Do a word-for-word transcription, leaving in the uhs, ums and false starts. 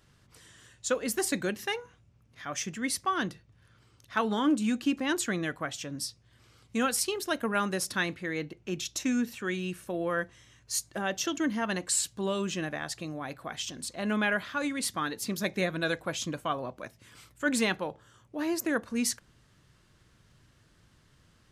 So is this a good thing? How should you respond? How long do you keep answering their questions? You know, it seems like around this time period, age two, three, four, uh, children have an explosion of asking why questions. And no matter how you respond, it seems like they have another question to follow up with. For example, why is there a police